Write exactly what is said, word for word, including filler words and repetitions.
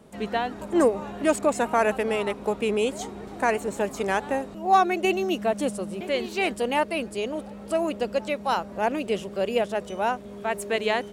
Spital? Nu. Eu scos afară femeile cu copii mici, care sunt sărcinate. Oameni de nimic, ce să zic, neglijență, neatenție, nu se uită că ce fac, dar nu-i de jucărie așa ceva. V-ați speriat?